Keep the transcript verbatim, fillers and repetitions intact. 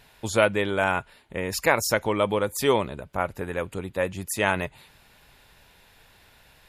causa della eh, scarsa collaborazione da parte delle autorità egiziane